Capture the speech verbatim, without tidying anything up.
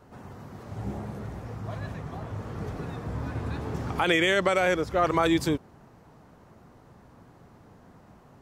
I need everybody out here to subscribe to my YouTube.